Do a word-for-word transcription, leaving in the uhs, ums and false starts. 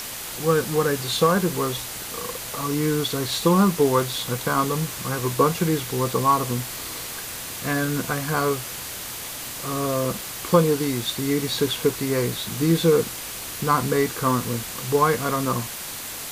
what, what I decided was uh, I'll use, I still have boards, I found them, I have a bunch of these boards, a lot of them, and I have uh, plenty of these, the eighty-six fifty A's. These are not made currently. Why? I don't know.